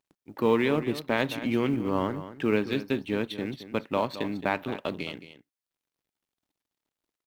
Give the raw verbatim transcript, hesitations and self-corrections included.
Goryeo dispatched Yun Yuan to resist the Jurchens but lost in battle again.